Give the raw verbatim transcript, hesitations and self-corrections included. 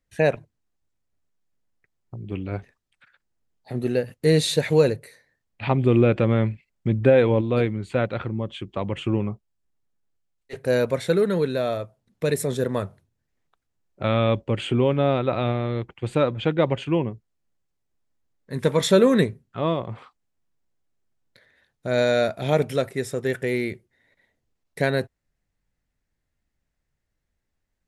خير. الحمد لله. الحمد لله، ايش احوالك؟ الحمد لله تمام. متضايق والله من ساعة آخر ماتش بتاع برشلونة. فريق برشلونة ولا باريس سان جيرمان؟ آه برشلونة، لا آه كنت بس- بشجع برشلونة. انت برشلوني؟ اه. آه هارد لك يا صديقي. كانت